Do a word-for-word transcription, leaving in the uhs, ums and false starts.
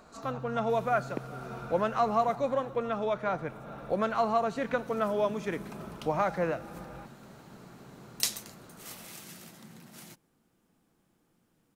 قلنا هو فاسق، ومن أظهر كفرا قلنا هو كافر، ومن أظهر شركا قلنا هو مشرك، وهكذا.